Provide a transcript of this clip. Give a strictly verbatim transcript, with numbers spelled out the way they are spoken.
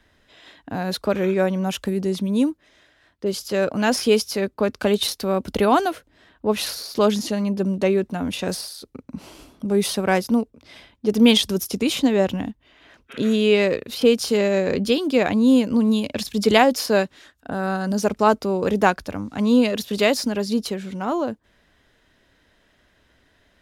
Скоро ее немножко видоизменим. То есть у нас есть какое-то количество патреонов. В общей сложности они дают нам сейчас, боюсь соврать, ну, где-то меньше двадцать тысяч, наверное. И все эти деньги, они ну, не распределяются э, на зарплату редакторам. Они распределяются на развитие журнала.